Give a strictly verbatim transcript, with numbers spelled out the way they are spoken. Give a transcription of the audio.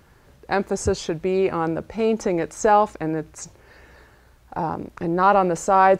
Emphasis should be on the painting itself and, it's, um, and not on the sides.